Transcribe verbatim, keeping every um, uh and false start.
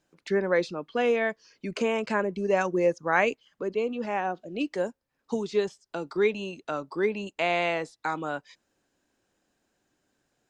generational player. You can kind of do that with, right? But then you have Anika, who's just a gritty, a gritty ass. I'm a